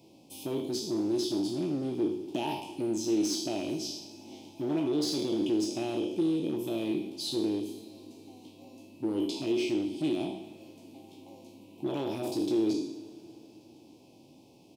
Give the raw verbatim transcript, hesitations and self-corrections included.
focus on this one. So I'm going to move it back in Z space. And what I'm also going to do is add a bit of a sort of rotation here. What I'll have to do is